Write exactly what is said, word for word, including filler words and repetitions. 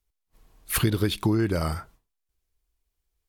Friedrich Gulda